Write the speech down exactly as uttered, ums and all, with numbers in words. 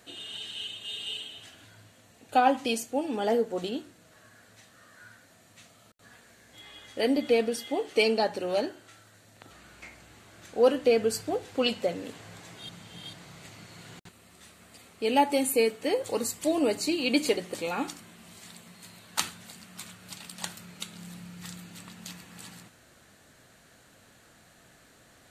கால் teaspoon மிளகு பொடி, ரெண்டு டேபிள் ஸ்பூன் தேங்காய் துருவல், ஒரு டேபிள் ஸ்பூன் புளி தண்ணி எல்லாத்தையும் சேர்த்து ஒரு ஸ்பூன் வச்சு இடிச்சு எடுத்துக்கலாம்.